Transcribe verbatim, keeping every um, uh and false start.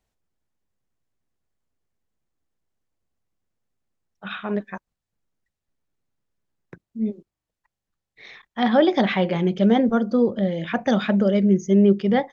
صح، عندك حق. مم. انا هقول لك على حاجه، انا كمان برضو آه، حتى لو حد قريب من سني وكده،